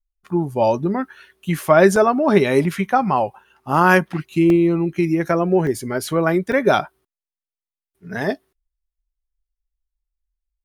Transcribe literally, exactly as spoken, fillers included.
pro Voldemort que faz ela morrer. Aí ele fica mal. Ai, porque eu não queria que ela morresse, mas foi lá entregar, né?